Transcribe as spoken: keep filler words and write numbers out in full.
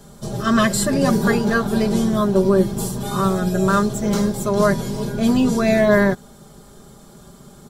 I'm actually afraid of living on the woods, on the mountains, or anywhere